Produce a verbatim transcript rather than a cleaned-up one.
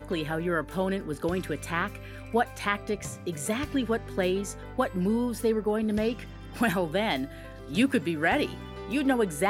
exactly how your opponent was going to attack, what tactics, exactly what plays, what moves they were going to make, well then, you could be ready. You'd know exactly